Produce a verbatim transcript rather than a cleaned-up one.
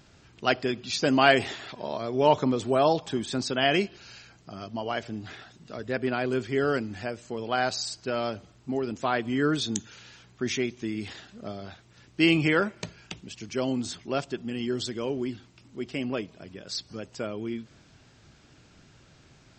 I'd like to extend my uh, welcome as well to Cincinnati. Uh, my wife and uh, Debbie and I live here and have for the last uh, more than five years and appreciate the uh, being here. Mister Jones left it many years ago. We we came late, I guess, but uh, we